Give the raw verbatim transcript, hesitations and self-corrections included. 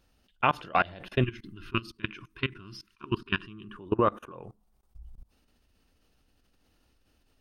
After I had finished the first batch of papers, I was getting into the workflow.